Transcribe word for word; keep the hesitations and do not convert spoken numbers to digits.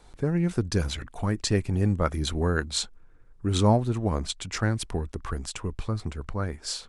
Fairy of the Desert, quite taken in by these words, resolved at once to transport the prince to a pleasanter place.